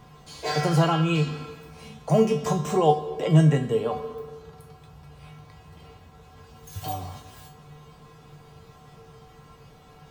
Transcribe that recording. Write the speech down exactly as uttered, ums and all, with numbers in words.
어떤 사람이 공기 펌프로 빼는 데인데요. 어,